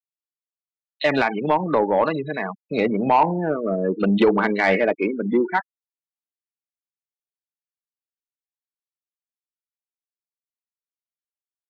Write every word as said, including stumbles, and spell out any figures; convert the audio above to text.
Em làm những món đồ gỗ nó như thế nào? Nghĩa những món mà mình dùng hàng ngày hay là kiểu mình điêu khắc?